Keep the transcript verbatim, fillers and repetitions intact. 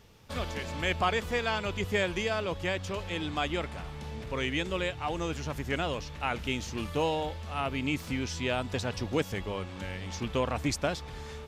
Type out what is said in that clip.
Buenas noches. Me parece la noticia del día lo que ha hecho el Mallorca, prohibiéndole a uno de sus aficionados, al que insultó a Vinicius y antes a Chukwueze con eh, insultos racistas,